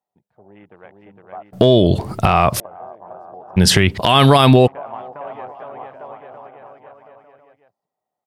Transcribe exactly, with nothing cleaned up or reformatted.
all uh, industry. I'm Ryan Walker.